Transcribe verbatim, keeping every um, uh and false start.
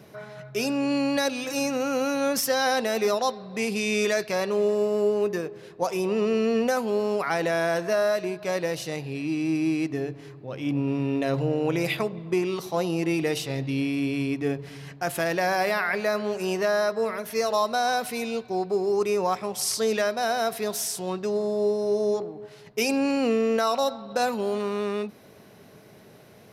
إن الإنسان لربه لكنود وإنه على ذلك لشهيد وإنه لحب الخير لشديد أفلا يعلم إذا بعثر ما في القبور وحصل ما في الصدور إن ربهم